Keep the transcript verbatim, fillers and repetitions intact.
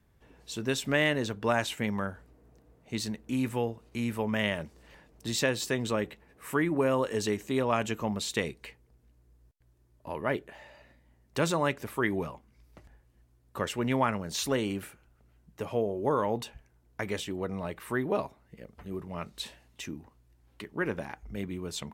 So this man is a blasphemer. He's an evil, evil man. He says things like, free will is a theological mistake. All right. Doesn't like the free will. Of course, when you want to enslave the whole world, I guess you wouldn't like free will. You would want to get rid of that, maybe with some